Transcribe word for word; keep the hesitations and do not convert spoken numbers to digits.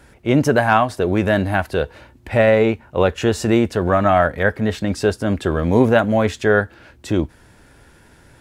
into the house that we then have to pay electricity to run our air conditioning system, to remove that moisture, to